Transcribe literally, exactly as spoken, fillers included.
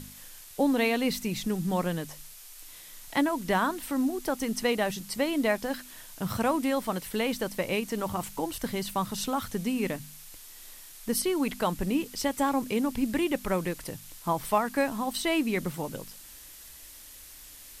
Onrealistisch noemt Morren het. En ook Daan vermoedt dat in tweeduizend tweeëndertig een groot deel van het vlees dat we eten nog afkomstig is van geslachte dieren. De Seaweed Company zet daarom in op hybride producten, half varken, half zeewier bijvoorbeeld.